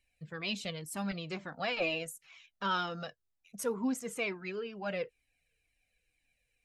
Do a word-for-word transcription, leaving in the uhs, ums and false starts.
information in so many different ways. Um, so who's to say really what it